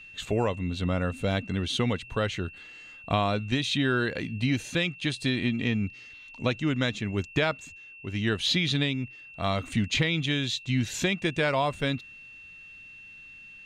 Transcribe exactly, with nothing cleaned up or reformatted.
Four of them, as a matter of fact, and there was so much pressure. Uh, this year, do you think just in, in, like you had mentioned, with depth, with a year of seasoning, uh, a few changes, do you think that that offense